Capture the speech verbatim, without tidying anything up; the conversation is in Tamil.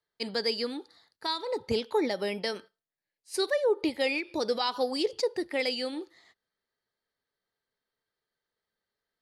என்பதையும் கவனத்தில் கொள்ள வேண்டும். சுவையூட்டிகள் பொதுவாக உயிர்ச்சத்துக்களையும்